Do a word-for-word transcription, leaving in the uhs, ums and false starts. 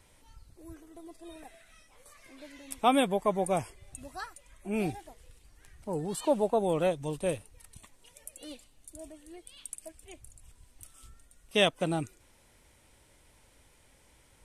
हमें बोका बोका बोका हम्म तो उसको बोका बोल रहे बोलते क्या आपका नाम?